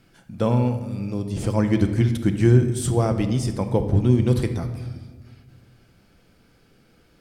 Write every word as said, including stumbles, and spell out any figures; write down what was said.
dans nos différents lieux de culte. Que Dieu soit béni, c'est encore pour nous une autre étape.